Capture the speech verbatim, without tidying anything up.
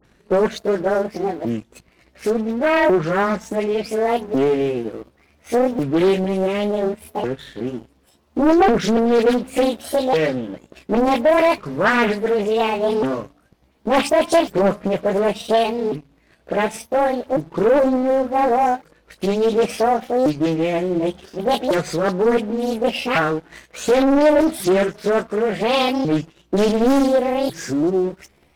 то, что должно быть. Судьба ужасно лишь злодею, судьбе меня не устрашить. Не нужен мне рыцарь вселенной, мне дорог ваш, друзья, венок. На что чертог мне поглощенный, простой укромный уголок, в тени лесов и деревенной, где я свободнее дышал, всем милым сердцу окруженный, и лирой слух